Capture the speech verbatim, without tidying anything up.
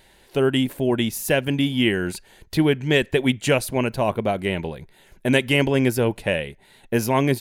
thirty, forty, seventy years to admit that we just want to talk about gambling and that gambling is okay as long as